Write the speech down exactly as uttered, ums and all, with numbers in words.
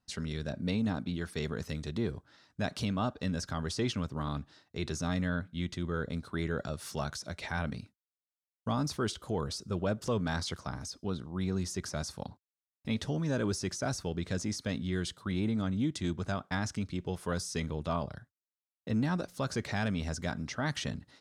from you that may not be your favorite thing to do. That came up in this conversation with Ron, a designer, YouTuber, and creator of Flux Academy. Ron's first course, the Webflow Masterclass, was really successful. And he told me that it was successful because he spent years creating on YouTube without asking people for a single dollar. And now that Flux Academy has gotten traction,